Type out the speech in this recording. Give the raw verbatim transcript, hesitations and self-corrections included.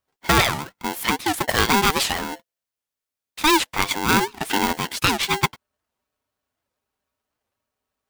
Hello, and thank you for calling the show. Please press one if you know the extension.